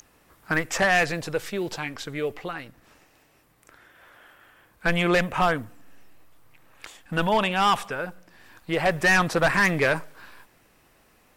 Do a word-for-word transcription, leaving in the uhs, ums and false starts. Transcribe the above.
and it tears into the fuel tanks of your plane. And you limp home. And the morning after, you head down to the hangar